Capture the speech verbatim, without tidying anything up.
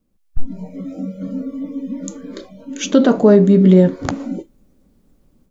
что такое библия